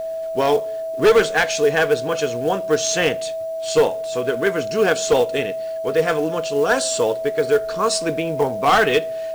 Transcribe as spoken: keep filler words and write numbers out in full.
Well, rivers actually have as much as one percent salt. So the rivers do have salt in it. But they have much less salt because they're constantly being bombarded